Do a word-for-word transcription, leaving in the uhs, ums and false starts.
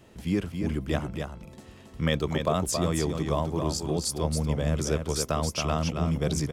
vir v Ljubljani. Med okupacijo je v dogovoru z vodstvom univerze postal član univerzitetnega